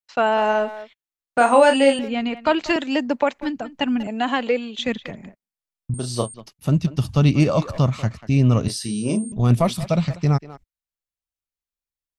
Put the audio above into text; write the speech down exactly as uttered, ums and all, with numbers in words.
ف فهو لل يعني culture للديبارتمنت اكتر من انها للشركة يعني. بالظبط. فانت بتختاري ايه اكتر حاجتين رئيسيين، وما ينفعش تختاري حاجتين